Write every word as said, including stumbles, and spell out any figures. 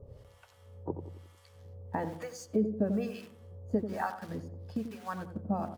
And this is for me, said the alchemist, keeping one of the pots.